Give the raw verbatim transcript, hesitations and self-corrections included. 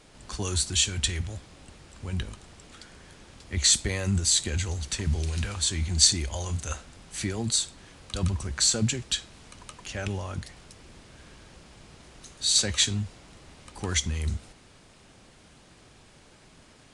close the show table window. Expand the schedule table window so you can see all of the fields. Double click subject, catalog, section, course name,